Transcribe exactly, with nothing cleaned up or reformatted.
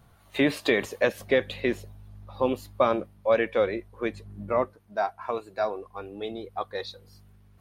Few states escaped his homespun oratory, which brought the House down on many occasions.